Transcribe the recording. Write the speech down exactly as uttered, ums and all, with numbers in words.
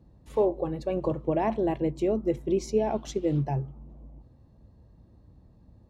Fou quan es va incorporar la regió de Frísia Occidental.